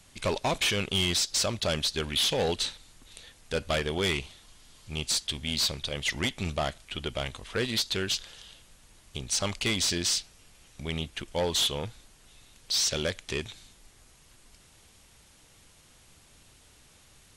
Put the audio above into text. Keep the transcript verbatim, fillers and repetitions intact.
option is sometimes the result, that by the way needs to be sometimes written back to the bank of registers. In some cases we need to also select it